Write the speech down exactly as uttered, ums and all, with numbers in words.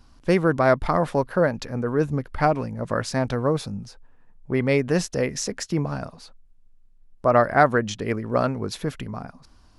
favored by a powerful current and the rhythmic paddling of our Santa Rosans, we made this day sixty miles. But our average daily run was fifty miles.